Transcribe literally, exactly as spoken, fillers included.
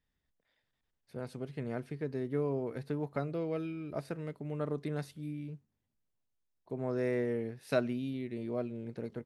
Suena súper genial, fíjate, yo estoy buscando igual hacerme como una rutina así, como de salir, igual interactuar